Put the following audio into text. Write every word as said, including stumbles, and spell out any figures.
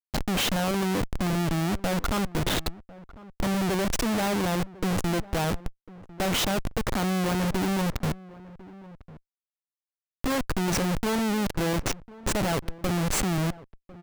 we shall live in thee accomplished, and when the rest of thy life is lived out, thou shalt become one of the immortal. Hercules and holy words set out from the sea.